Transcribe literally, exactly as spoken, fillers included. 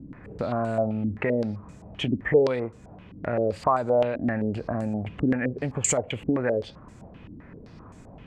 um, game to deploy uh, fiber and, and put in infrastructure for that.